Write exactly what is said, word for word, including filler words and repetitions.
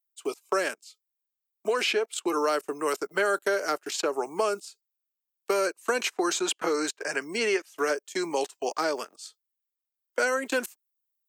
with France. More ships would arrive from North America after several months, but French forces posed an immediate threat to multiple islands. Barrington